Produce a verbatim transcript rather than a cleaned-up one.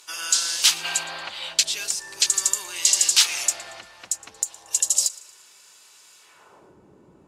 Just go